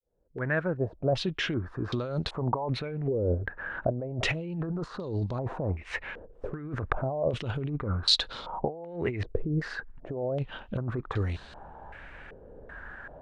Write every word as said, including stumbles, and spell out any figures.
Whenever this blessed truth is learnt from God's own word and maintained in the soul by faith, through the power of the Holy Ghost, all is peace, joy, and victory.